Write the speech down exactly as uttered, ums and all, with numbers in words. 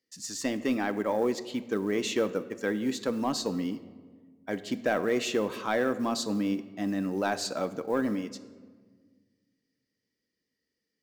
It's the same thing. I would always keep the ratio of the, if they're used to muscle meat, I would keep that ratio higher of muscle meat and then less of the organ meats.